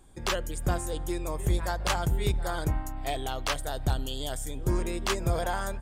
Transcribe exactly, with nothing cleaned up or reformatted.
Trap está seguindo, fica traficando. Ela gosta da minha cintura ignorante.